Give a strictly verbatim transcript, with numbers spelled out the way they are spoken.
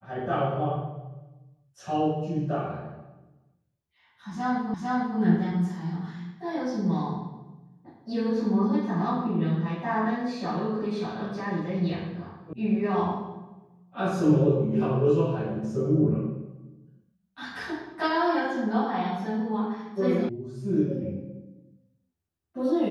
海大的话，超巨大哎、好像不好像不能这样猜哦。那有什么有什么会长到比人还大，但是小又可以小到家里在养的啊鱼哦。啊，什么鱼好？都说海洋生物了，啊，刚刚刚有讲到海洋生物啊，所以是不是鱼？